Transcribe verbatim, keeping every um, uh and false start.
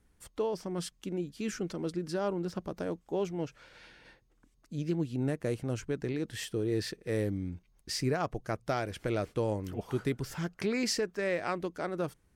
αυτό, θα μας κυνηγήσουν, θα μας λιτζάρουν, δεν θα πατάει ο κόσμος. Η ίδια μου γυναίκα έχει να σου πει ατελείωτες ιστορίες, ε, σειρά από κατάρες πελατών oh. του τύπου θα κλείσετε αν το κάνετε αυτό.